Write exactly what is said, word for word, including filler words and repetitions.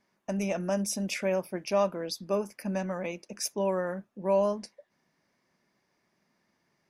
and the Amundsen Trail for Joggers both commemorate explorer Roald